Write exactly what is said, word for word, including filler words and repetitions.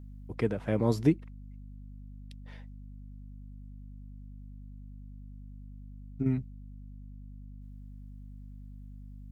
وكده، فاهم قصدي؟ مم.